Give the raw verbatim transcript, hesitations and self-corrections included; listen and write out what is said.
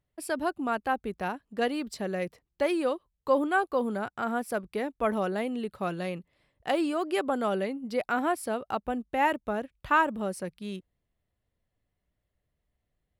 सभक माता पिता गरीब छलथि तैयो कहुना कहुना अहाँसबकेँ पढ़ौलनि लिखौलनि, एहि योग्य बनौलनि जे अहाँसब अपन पयर पर ठाढ़ भऽ सकी।